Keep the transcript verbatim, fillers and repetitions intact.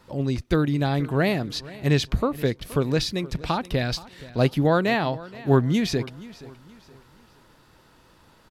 only thirty-nine grams, and is perfect for listening to podcasts like you are now or music.